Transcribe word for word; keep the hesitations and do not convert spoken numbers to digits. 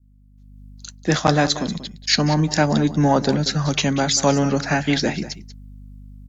دخالت کنید. شما می توانید معادلات حاکم بر سالن را تغییر دهید.